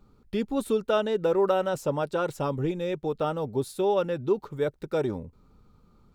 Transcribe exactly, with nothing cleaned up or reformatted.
ટીપુ સુલતાને દરોડાના સમાચાર સાંભળીને પોતાનો ગુસ્સો અને દુઃખ વ્યક્ત કર્યું.